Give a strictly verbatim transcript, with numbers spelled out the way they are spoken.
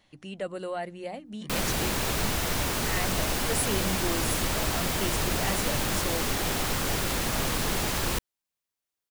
P R R V I B H A, and the same goes on Facebook as well. So